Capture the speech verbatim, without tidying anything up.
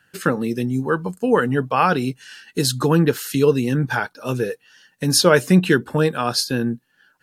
differently than you were before, and your body is going to feel the impact of it. And so I think your point, Austin,